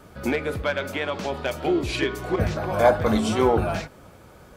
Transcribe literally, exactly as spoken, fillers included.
Niggas better get up off that bullshit quick. Ряд полечу.